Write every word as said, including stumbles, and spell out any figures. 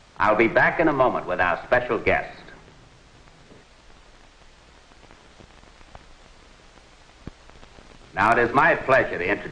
I'll be back in a moment with our special guest. Now it is my pleasure to introduce